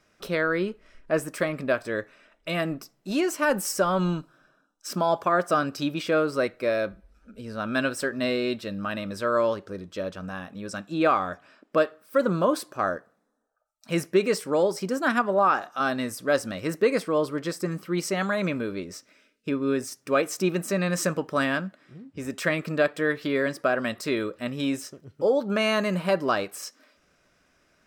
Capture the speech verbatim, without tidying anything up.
Carey as the train conductor, and he has had some small parts on T V shows, like uh, he was on Men of a Certain Age and My Name is Earl. He played a judge on that, and he was on E R. But for the most part, his biggest roles, he does not have a lot on his resume. His biggest roles were just in three Sam Raimi movies. He was Dwight Stevenson in A Simple Plan. He's a train conductor here in Spider-Man two. And he's Old Man in Headlights.